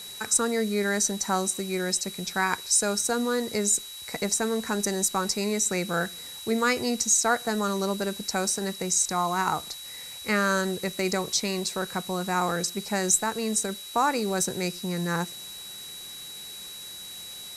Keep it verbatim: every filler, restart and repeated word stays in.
acts on your uterus and tells the uterus to contract. So if someone is, if someone comes in in spontaneous labor, we might need to start them on a little bit of Pitocin if they stall out and if they don't change for a couple of hours, because that means their body wasn't making enough.